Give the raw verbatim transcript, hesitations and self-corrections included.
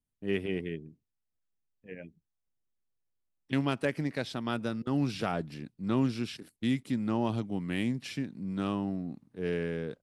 Errei. É. Tem uma técnica chamada não jade. Não justifique, não argumente, não. é,